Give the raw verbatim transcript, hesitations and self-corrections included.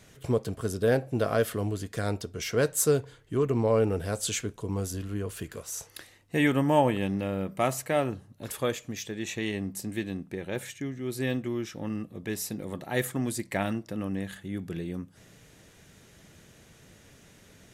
mit dem Präsidenten der Eifler Musikanten beschwätze. Jode Morgen und herzlich willkommen, Silvio Figgers. Ja, Jode Morgen, äh, Pascal. Es freut mich, dass ich hier in den B R F-Studio sehen durch und ein bisschen über die Eifler Musikanten und ihr Jubiläum